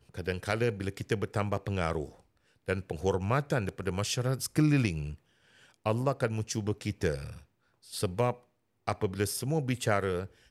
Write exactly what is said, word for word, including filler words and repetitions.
Kadang-kadang bila kita bertambah pengaruh dan penghormatan daripada masyarakat sekeliling, Allah akan mencuba kita. Sebab apabila semua bicara,